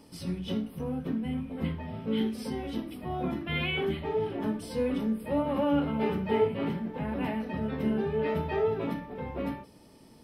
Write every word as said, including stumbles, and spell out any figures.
Searching for a man, I'm searching for a man, I'm searching for a man.